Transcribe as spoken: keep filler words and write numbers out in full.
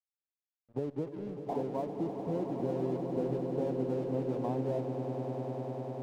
They didn't. They liked this kid. They, they had said that they'd made their mind up.